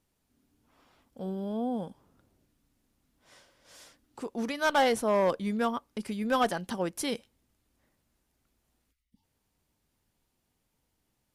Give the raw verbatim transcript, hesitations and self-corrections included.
오, 그 우리나라에서 유명, 그 유명하지 않다고 했지?